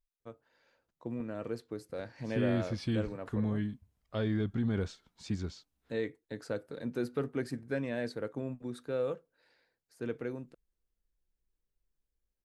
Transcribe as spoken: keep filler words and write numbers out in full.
como una respuesta Sí, sí, generada de sí, alguna como forma. y- ahí de primeras, sisas. Eh, exacto. Entonces Perplexity tenía eso, era como un buscador. Usted le pregunta